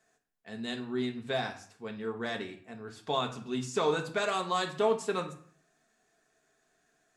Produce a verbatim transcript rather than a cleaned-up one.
and then reinvest when you're ready and responsibly. So that's Bet Online. Don't sit on